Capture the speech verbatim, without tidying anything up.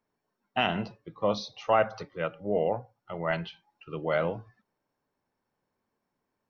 And because the tribe declared war, I went to the well.